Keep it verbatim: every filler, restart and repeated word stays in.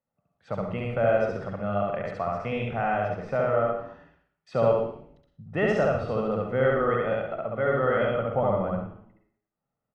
Summer Game Fest is coming up, Xbox Game Pass, et cetera. So this episode is a very, very, uh, a very, very important one.